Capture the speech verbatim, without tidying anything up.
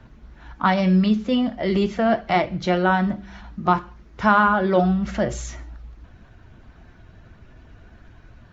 I am meeting Letha at Jalan Batalong first.